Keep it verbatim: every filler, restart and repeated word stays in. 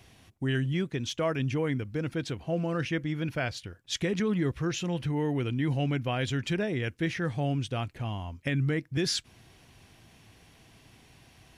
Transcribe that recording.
where you can start enjoying the benefits of homeownership even faster. Schedule your personal tour with a new home advisor today at fisher homes dot com and make this